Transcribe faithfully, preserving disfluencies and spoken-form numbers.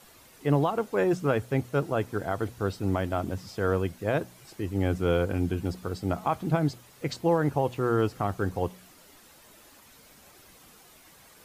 in a lot of ways that I think that like your average person might not necessarily get, speaking as a, an indigenous person, oftentimes exploring culture is conquering culture.